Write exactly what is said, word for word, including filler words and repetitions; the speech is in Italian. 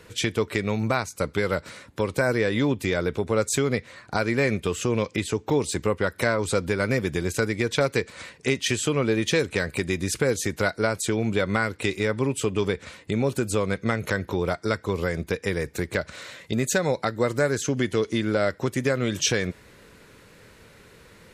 Aceto che non basta per portare aiuti alle popolazioni. A rilento sono i soccorsi proprio a causa della neve e delle strade ghiacciate, e ci sono le ricerche anche dei dispersi tra Lazio, Umbria, Marche e Abruzzo, dove in molte zone manca ancora la corrente elettrica. Iniziamo a guardare subito il quotidiano Il Centro.